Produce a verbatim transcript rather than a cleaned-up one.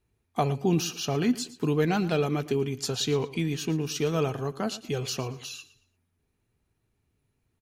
Alguns sòlids provenen de la meteorització i dissolució de les roques i els sòls.